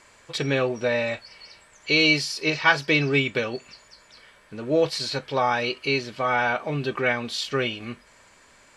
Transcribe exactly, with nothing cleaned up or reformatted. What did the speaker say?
water mill there is it has been rebuilt, and the water supply is via underground stream.